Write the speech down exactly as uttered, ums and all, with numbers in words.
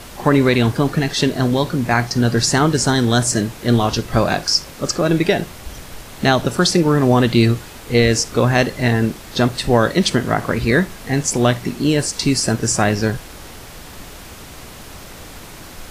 Corny Radio and Film Connection, and welcome back to another sound design lesson in Logic Pro X. Let's go ahead and begin. Now, the first thing we're going to want to do is go ahead and jump to our instrument rack right here and select the E S two synthesizer.